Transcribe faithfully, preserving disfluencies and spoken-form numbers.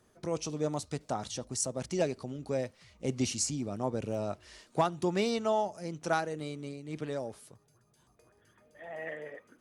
approccio dobbiamo aspettarci a questa partita, che comunque è decisiva, no? Per uh, quantomeno entrare nei, nei, nei playoff? Eh,